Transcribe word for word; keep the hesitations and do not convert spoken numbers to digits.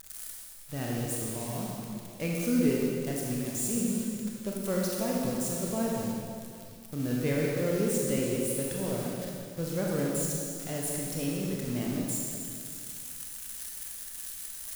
That is the law, included, as we have seen, the first five books of the Bible. From the very earliest days, the Torah was reverenced as containing the commandments